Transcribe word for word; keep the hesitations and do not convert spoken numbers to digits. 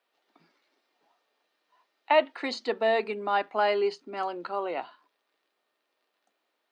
Add Chris de Burgh in my playlist Melancholia.